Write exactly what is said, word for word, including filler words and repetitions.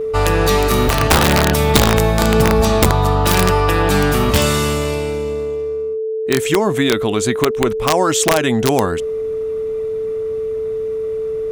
If your vehicle is equipped with power sliding doors,